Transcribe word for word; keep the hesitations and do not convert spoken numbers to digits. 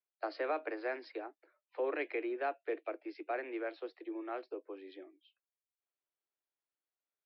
La seva presència fou requerida per participar en diversos tribunals d'oposicions.